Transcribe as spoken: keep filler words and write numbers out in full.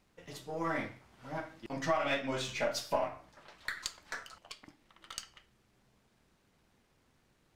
It's boring, right? I'm trying to make moisture traps fun.